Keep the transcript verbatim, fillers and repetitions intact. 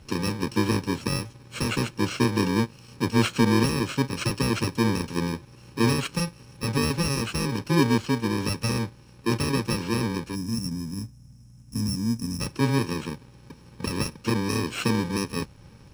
deviennent de plus en plus fortes, sans cesse pousser de lui et plus stimulant aussi par chacun et chacune d'entre nous. Et n'est-ce pas, on pourrait faire ensemble de tous les défis qui nous attendent, autant d'occasions de notre vie de nous. Il a toujours raison. D'avoir tellement solidement